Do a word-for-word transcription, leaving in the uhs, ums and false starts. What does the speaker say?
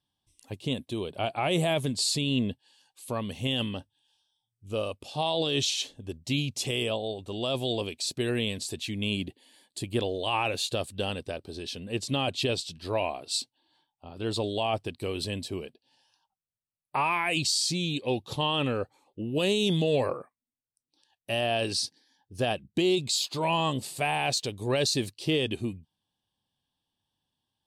I can't do it. I, I haven't seen from him the polish, the detail, the level of experience that you need to get a lot of stuff done at that position. It's not just draws. Uh, there's a lot that goes into it. I see O'Connor way more as that big, strong, fast, aggressive kid who